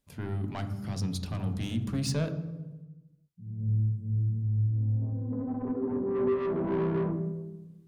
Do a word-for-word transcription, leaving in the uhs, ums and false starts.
through Microcosm's Tunnel B preset.